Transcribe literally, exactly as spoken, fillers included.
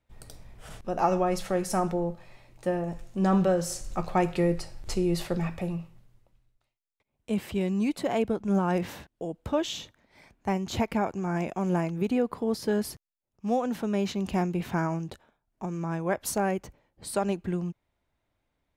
But otherwise, for example, the numbers are quite good to use for mapping. If you're new to Ableton Live or Push, then check out my online video courses. More information can be found on my website, Sonic Bloom.